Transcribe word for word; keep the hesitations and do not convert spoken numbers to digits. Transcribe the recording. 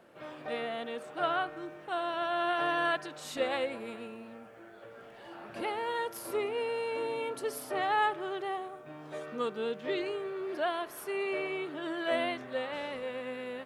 and it's hard to change. Can't seem to settle down, but the dreams I've seen lately